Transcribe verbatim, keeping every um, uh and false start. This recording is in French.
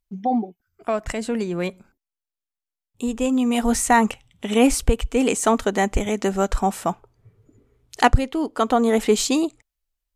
bonbon. Oh, très joli, oui. Idée numéro cinq. Respectez les centres d'intérêt de votre enfant. Après tout, quand on y réfléchit,